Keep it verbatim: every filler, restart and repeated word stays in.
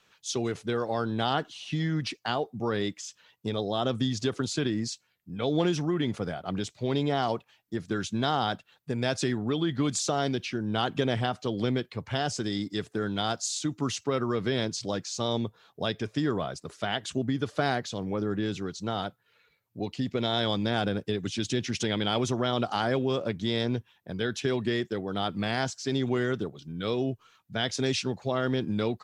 So if there are not huge outbreaks in a lot of these different cities, no one is rooting for that. I'm just pointing out, if there's not, then that's a really good sign that you're not going to have to limit capacity if they're not super spreader events like some like to theorize. The facts will be the facts on whether it is or it's not. We'll keep an eye on that. And it was just interesting. I mean, I was around Iowa again, and their tailgate, there were not masks anywhere. There was no vaccination requirement, no